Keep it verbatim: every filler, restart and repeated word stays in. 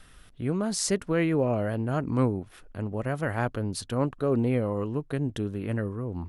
You must sit where you are and not move, and whatever happens, don't go near or look into the inner room.